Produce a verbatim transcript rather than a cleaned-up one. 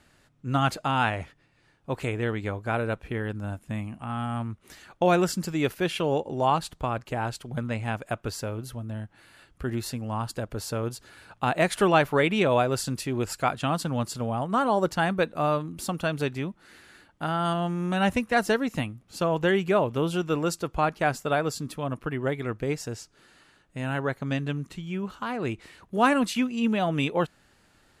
Not I. Okay, there we go. Got it up here in the thing. Um, oh, I listened to the official Lost podcast when they have episodes, when they're producing Lost episodes. Uh, Extra Life Radio I listen to with Scott Johnson once in a while. Not all the time, but um, sometimes I do. Um, and I think that's everything. So there you go. Those are the list of podcasts that I listen to on a pretty regular basis, and I recommend them to you highly. Why don't you email me or